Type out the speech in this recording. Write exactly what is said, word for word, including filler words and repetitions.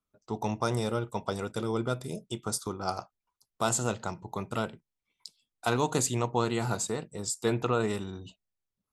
tu compañero, el compañero te lo devuelve a ti y pues tú la pasas al campo contrario. Algo que sí no podrías hacer es dentro del,